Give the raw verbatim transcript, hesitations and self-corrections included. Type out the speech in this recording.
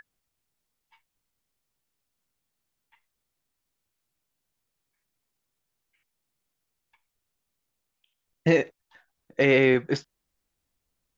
Eh, eh, es-